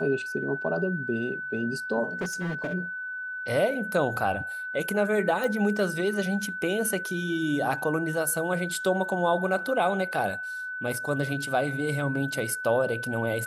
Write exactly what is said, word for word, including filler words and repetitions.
Mas acho que seria uma parada bem, bem distópica, assim, né, cara? É, então, cara, é que na verdade muitas vezes a gente pensa que a colonização a gente toma como algo natural, né, cara? Mas quando a gente vai ver realmente a história, que não é a